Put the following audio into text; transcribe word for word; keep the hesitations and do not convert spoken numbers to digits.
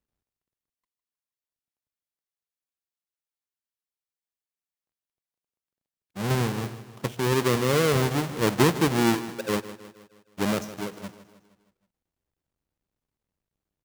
Uhum. Cachoeira do Anel é, onde, é dentro de, de Maceió.